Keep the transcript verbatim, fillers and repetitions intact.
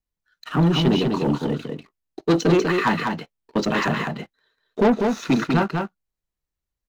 حمش نجار كون خير قطري حادة قطري حادة قف في الكا